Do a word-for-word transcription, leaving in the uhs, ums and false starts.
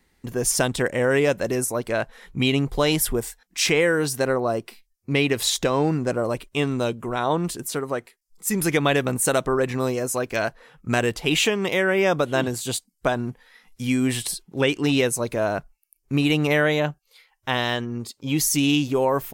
the center area that is like a meeting place with chairs that are like made of stone that are like in the ground. It's sort of like, it seems like it might have been set up originally as like a meditation area, but then it's just been used lately as like a meeting area. And you see your